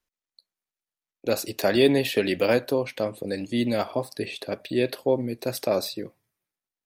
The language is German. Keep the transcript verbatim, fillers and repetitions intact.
Das italienische Libretto stammt von dem Wiener Hofdichter Pietro Metastasio.